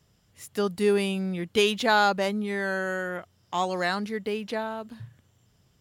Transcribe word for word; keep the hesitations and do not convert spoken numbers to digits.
Still doing your day job and your all around your day job?